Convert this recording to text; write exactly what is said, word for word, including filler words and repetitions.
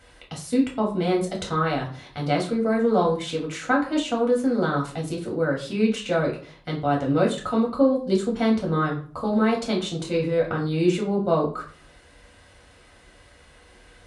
a suit of man's attire, and as we rode along she would shrug her shoulders and laugh as if it were a huge joke, and by the most comical little pantomime call my attention to her unusual bulk.